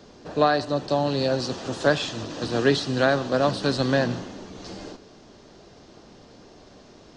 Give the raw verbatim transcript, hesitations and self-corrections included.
Applies not only as a profession, as a racing driver, but also as a man.